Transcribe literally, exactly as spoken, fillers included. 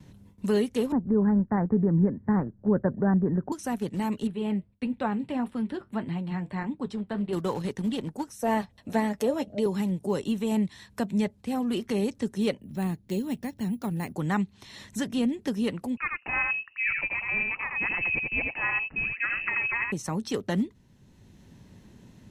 Với kế hoạch điều hành tại thời điểm hiện tại của Tập đoàn Điện lực Quốc gia Việt Nam E V N, tính toán theo phương thức vận hành hàng tháng của Trung tâm Điều độ Hệ thống Điện Quốc gia và kế hoạch điều hành của E V N cập nhật theo lũy kế thực hiện và kế hoạch các tháng còn lại của năm. Dự kiến thực hiện cung cấp mười sáu triệu tấn.